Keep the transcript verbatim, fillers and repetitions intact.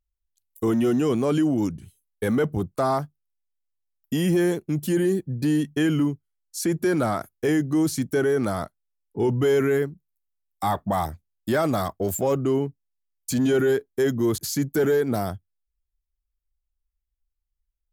onyonyo Nollywood emepụta ihe nkiri dị elu site na ego sitere na obere akpa yana ụfọdụ tinyere ego sitere na